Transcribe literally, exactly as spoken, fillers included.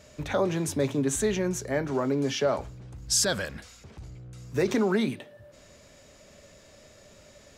intelligence making decisions and running the show. seven. They can read.